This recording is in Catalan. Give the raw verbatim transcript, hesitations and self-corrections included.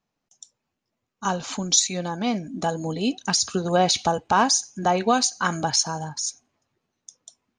El funcionament del molí es produeix pel pas d'aigües envasades.